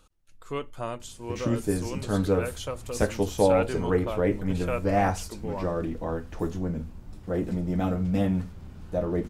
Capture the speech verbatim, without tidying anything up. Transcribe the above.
The truth is, in terms of sexual assaults and rapes, right? I mean, the vast majority are towards women, right? I mean, the amount of men that are raped